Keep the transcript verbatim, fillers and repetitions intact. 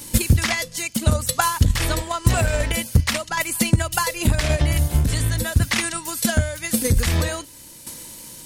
Keep the ratchet close by. Someone murdered. Nobody seen, nobody heard it. Just another funeral service. Niggas will